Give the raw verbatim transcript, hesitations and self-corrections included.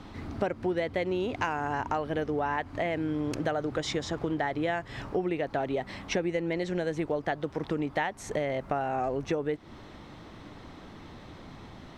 per poder tenir eh, el graduat eh, de l'educació secundària obligatòria. Això, evidentment, és una desigualtat d'oportunitats eh, pel jove.